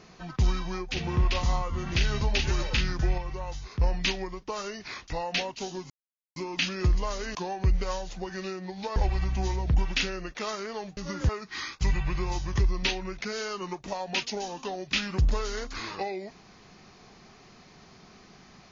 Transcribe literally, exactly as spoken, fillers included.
I'm three whip from murder hiding here. I'm a great keyboard. I'm, I'm doing the thing. Power my truckers. Judge me a lane, coming down, swinging in the rain. With the drill, I'm gripping can and cane. I'm busy face to the bit up because I know they can. And the power my trunk on Peter Pan. Oh.